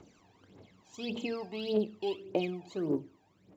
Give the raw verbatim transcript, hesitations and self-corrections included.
C Q B eight N two.